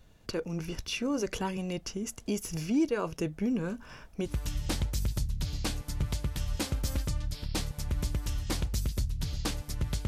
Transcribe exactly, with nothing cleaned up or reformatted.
Der virtuose Klarinettist ist wieder auf der Bühne mit